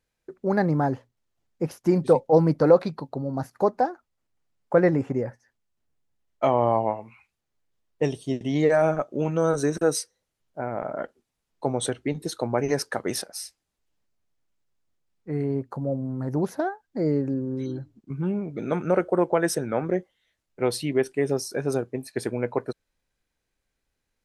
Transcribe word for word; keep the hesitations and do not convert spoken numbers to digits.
Un animal Sí. extinto o mitológico como mascota, ¿cuál elegirías? Ah, elegiría unas de esas ah, como serpientes con varias cabezas. Eh, ¿como Medusa? El... Sí. Ujú. No, no recuerdo cuál es el nombre, pero sí, ves que esas, esas serpientes que según le cortas